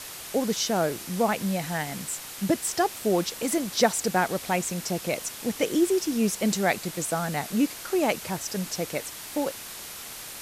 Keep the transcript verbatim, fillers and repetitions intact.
or the show right in your hands. But StubForge isn't just about replacing tickets. With the easy-to-use interactive designer, you can create custom tickets for